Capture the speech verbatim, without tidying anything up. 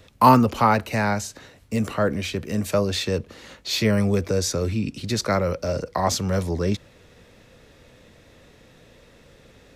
on the podcast, in partnership, in fellowship, sharing with us. So he, he just got a, a awesome revelation.